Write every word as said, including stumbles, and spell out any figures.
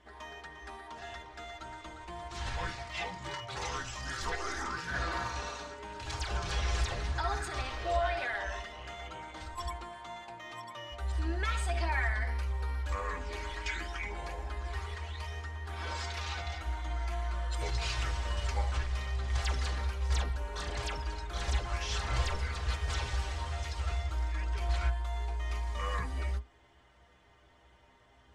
Ultimate Warrior. Massacre.